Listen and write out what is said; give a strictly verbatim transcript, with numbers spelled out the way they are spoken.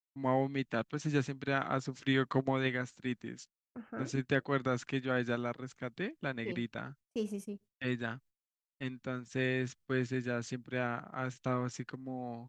como a vomitar, pues ella siempre ha, ha sufrido como de gastritis. No Ajá. sé si te acuerdas que yo a ella la rescaté, la Sí, negrita, sí, sí, sí. ella. Entonces, pues ella siempre ha, ha estado así como